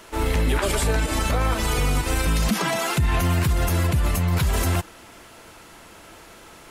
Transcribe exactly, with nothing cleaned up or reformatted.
Nie może się... A.